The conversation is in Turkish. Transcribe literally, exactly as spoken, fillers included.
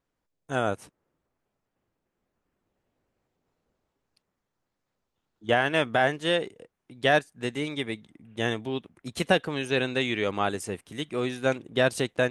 Evet. Yani bence ger dediğin gibi yani bu iki takım üzerinde yürüyor maalesef ki lig. O yüzden gerçekten